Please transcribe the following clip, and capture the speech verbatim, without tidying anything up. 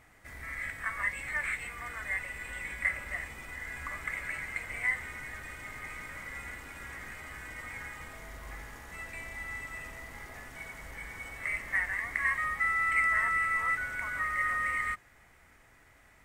Amarillo, símbolo de alegría y vitalidad. Complemento ideal. El naranja que da vigor por donde lo ves.